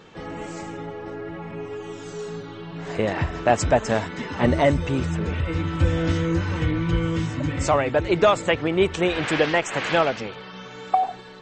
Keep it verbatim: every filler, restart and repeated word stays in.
Yeah, that's better. An M P three. Sorry, but it does take me neatly into the next technology.